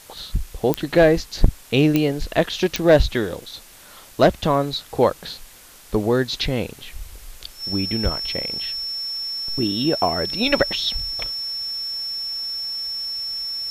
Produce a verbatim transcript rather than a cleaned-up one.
poltergeists, aliens, extraterrestrials, leptons, quarks. The words change. We do not change. We are the universe.